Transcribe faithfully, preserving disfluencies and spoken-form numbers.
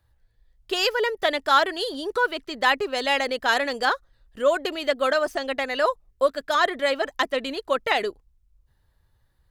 కేవలం తన కారుని ఇంకో వ్యక్తి దాటి వెళ్ళాడనే కారణంగా రోడ్డు మీద గొడవ సంఘటనలో ఒక కారు డ్రైవర్ అతడిని కొట్టాడు.